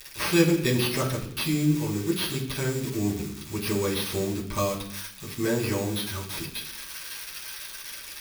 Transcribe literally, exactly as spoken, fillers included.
Servant then struck up a tune on the richly toned organ, which always formed a part of Mère Jean's outfit.